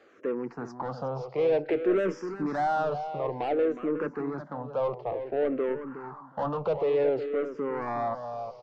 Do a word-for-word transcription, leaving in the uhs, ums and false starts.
de muchas cosas que aunque tú las miras normales, nunca te hayas preguntado el trasfondo o nunca te hayas puesto a